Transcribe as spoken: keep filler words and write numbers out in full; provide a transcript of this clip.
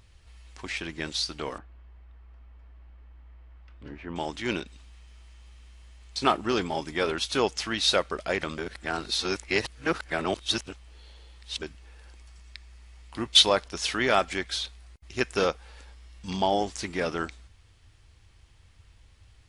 push it against the door. There's your mold unit. It's not really molded together. It's still three separate items. Group select the three objects, hit the mold together,